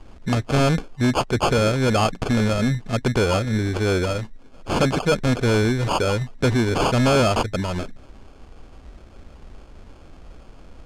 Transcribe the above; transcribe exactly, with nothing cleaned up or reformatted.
McCann reached the chair and asked the man at the door in his ear. Subsequently to said that he is somewhere else at the moment.